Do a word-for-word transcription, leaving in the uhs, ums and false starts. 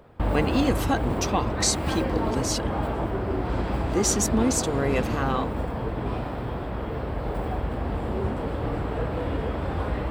When E F Hutton talks, people listen. This is my story of how